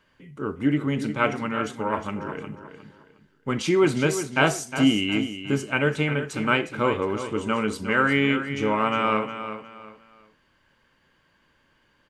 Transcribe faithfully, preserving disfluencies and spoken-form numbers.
or Beauty Queens and Pageant Winners for one hundred. When she was Miss S D, this Entertainment Tonight co-host was known as Mary Joanna